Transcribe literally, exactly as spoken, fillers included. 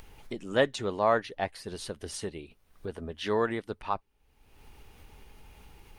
It led to a large exodus of the city, with a majority of the population